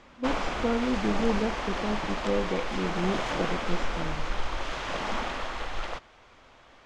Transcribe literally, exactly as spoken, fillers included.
What story do you love to tell people that you meet for the first time?